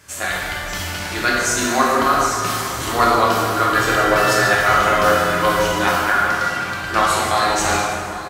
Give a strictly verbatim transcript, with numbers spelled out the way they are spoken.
Okay. If you'd like to see more from us, you're more than welcome to come visit our website at outdoor devotion dot com and also find us out